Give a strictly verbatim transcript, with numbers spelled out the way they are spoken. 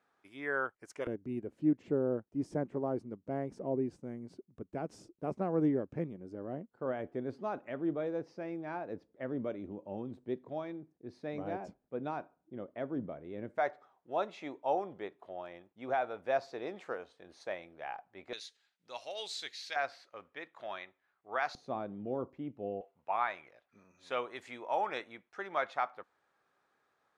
year. It's going to be the future, decentralizing the banks, all these things. But that's that's not really your opinion, is that right? Correct. And it's not everybody that's saying that. It's everybody who owns Bitcoin is saying right. that, but not, you know, everybody. And in fact, once you own Bitcoin, you have a vested interest in saying that, because the whole success of Bitcoin rests on more people buying it. Mm-hmm. So if you own it, you pretty much have to